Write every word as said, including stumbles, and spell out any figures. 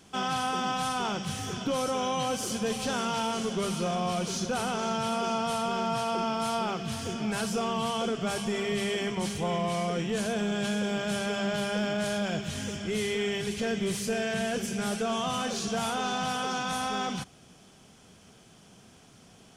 درست کم گذاشتم نزار بدیم و پایه این که دوست نداشتم